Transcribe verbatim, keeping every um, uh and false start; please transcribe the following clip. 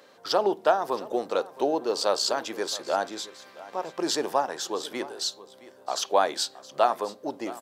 já lutavam contra todas as adversidades para preservar as suas vidas, as quais davam o devido